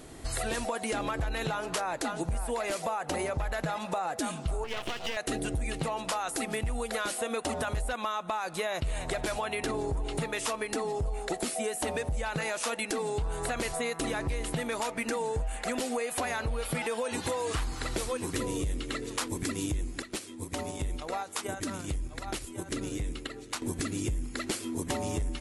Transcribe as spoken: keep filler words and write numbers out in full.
Slim body, I'm mad and a long guard. Who be so you bad, may you better than bad. Go you for jet into two you turn back. See me new when you say me quit and me say my bag, yeah. Get me money no, see me show me no. Who could see say me piano, you sure know. Say me take it against me hobby no. You move way fire and we free the Holy Ghost. The Holy Ghost. Obedience, obedience, obedience. Obedience, obedience, obedience.